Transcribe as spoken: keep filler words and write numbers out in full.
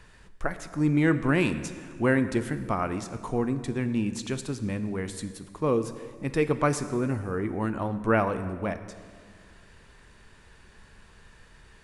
Practically mere brains, wearing different bodies according to their needs, just as men wear suits of clothes and take a bicycle in a hurry or an umbrella in the wet.